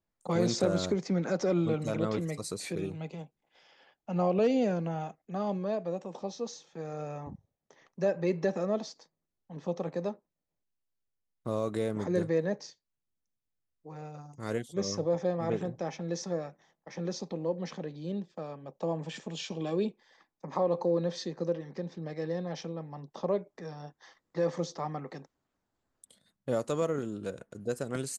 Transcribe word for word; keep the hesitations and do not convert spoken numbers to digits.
وهي وانت السايبر سكيورتي من اتقل وانت المجالات في ناوي المج... تتخصص في في ايه؟ المجال. انا والله انا نوعا ما بدات اتخصص في ده، بقيت داتا اناليست من فتره كده، اه جامد محلل ده. بيانات. عارف ولسه اه. بقى فاهم، عارف ب- انت، عشان لسه عشان لسه طلاب مش خارجين، فطبعا مفيش فرص شغل قوي. فبحاول اقوي نفسي قدر الامكان في المجال يعني، عشان لما نتخرج آه، نلاقي فرصة عمل وكده. يعتبر الداتا